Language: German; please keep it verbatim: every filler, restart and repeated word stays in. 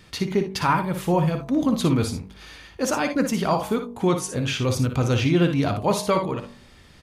Ticket Tage vorher buchen zu müssen. Es eignet sich auch für kurzentschlossene Passagiere, die ab Rostock oder